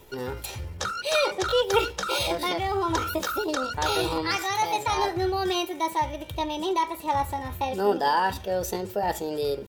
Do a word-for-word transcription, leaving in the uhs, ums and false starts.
Não. O que vai ver um romance assim? Agora você tá no, no momento da sua vida que também nem dá pra se relacionar sério. Não dá, acho que eu sempre fui assim dele.